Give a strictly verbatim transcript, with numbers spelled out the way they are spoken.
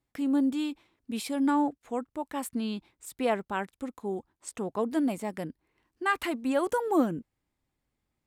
खैमोन दि बिसोरनाव Ford फ'कासनि sphere पार्टसफोरखौ स्टकआव दोन्नाय जागोन, नाथाय बेयाव दंमोन।